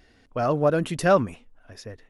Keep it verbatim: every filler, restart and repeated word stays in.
"Well, why don't you tell me?" I said.